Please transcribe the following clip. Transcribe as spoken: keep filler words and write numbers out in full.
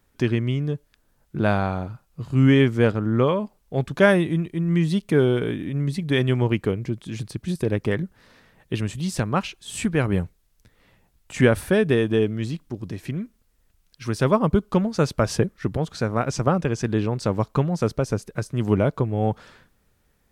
Térémine, la ruée vers l'or. En tout cas, une, une, musique, euh, une musique de Ennio Morricone. Je, je ne sais plus c'était laquelle. Et je me suis dit, ça marche super bien. Tu as fait des, des musiques pour des films. Je voulais savoir un peu comment ça se passait. Je pense que ça va, ça va intéresser les gens de savoir comment ça se passe à, à ce niveau-là. Comment...